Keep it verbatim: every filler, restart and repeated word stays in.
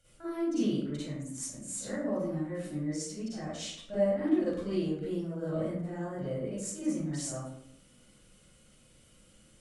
"Indeed," returns the spinster, holding out her fingers to be touched, but under the plea of being a little invalided, excusing herself.